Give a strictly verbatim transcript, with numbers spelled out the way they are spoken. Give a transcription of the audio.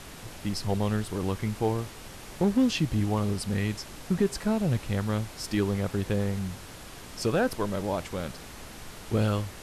these homeowners were looking for? Or will she be one of those maids who gets caught on a camera stealing everything? So that's where my watch went. Well,